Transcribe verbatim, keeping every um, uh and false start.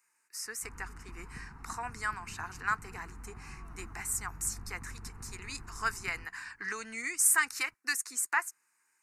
Ce secteur privé prend bien en charge l'intégralité des patients psychiatriques qui lui reviennent. L'ONU s'inquiète de ce qui se passe